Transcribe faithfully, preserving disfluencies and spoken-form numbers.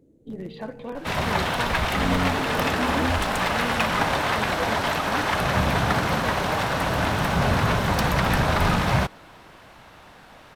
i deixar clar que